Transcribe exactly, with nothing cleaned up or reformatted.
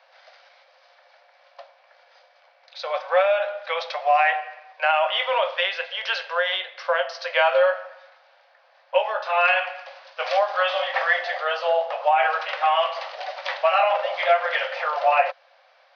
So with red, goes to white. Now, even with these, if you just breed prints together, over time, the more grizzle you breed to grizzle, the whiter it becomes. But I don't think you'd ever get a pure white.